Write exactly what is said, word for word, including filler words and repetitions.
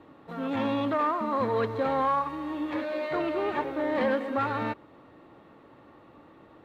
Đồ cho tung ấp về ba